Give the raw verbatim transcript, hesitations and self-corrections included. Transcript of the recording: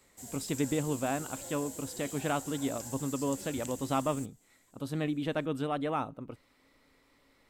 prostě vyběhl ven a chtěl prostě jako žrát lidi a potom to bylo celý a bylo to zábavný. A to se mi líbí, že ta Godzilla dělá. Tam prostě